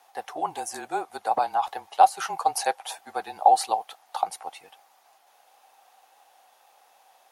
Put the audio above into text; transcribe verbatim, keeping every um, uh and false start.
Der Ton der Silbe wird dabei nach dem klassischen Konzept über den Auslaut transportiert.